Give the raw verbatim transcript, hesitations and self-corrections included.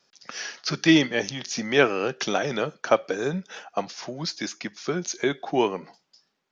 Zudem erhielt sie mehrere kleine Kapellen am Fuß des Gipfels El Qurn.